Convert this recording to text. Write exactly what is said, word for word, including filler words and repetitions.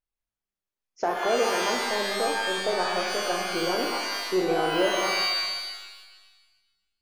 Sacó de lo más hondo un pegajoso casquilón y le olió.